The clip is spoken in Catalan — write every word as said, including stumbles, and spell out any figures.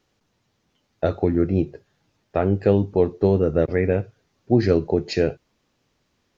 Acollonit, tanca el portó de darrere, puja al cotxe